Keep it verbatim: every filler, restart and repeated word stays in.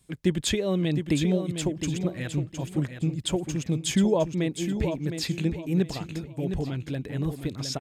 debuterede med en demo i to tusind og atten og fulgte den i to tusind og tyve op med en E P med titlen Indebrændt, hvorpå man blandt andet finder